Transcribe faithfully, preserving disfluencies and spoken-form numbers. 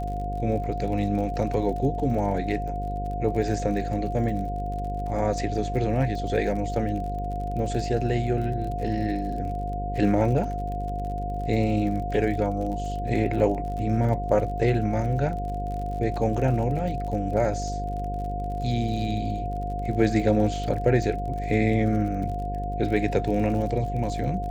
como protagonismo tanto a Goku como a Vegeta. Pero pues están dejando también a ciertos personajes. O sea, digamos también, no sé si has leído el, el, el manga, eh, pero digamos, eh, la última parte del manga fue con Granola y con Gas. Y, y pues digamos, al parecer, eh, pues Vegeta tuvo una nueva transformación